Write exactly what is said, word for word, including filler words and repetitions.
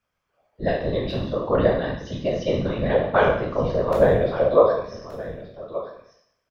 La televisión surcoreana sigue siendo en gran parte conservadora en los tatuajes.